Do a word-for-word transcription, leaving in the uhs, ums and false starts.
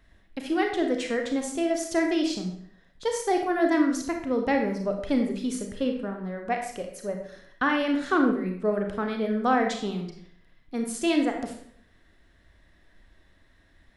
If you enter the church in a state of starvation, just like one of them respectable beggars what pins a piece of paper on their waistcoats with "I am hungry" wrote upon it in large hand, and stands at the